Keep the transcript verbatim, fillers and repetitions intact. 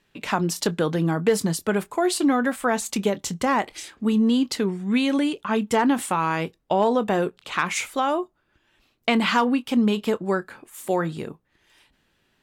it comes to building our business. But of course, in order for us to get to debt, we need to really identify all about cash flow and how we can make it work for you.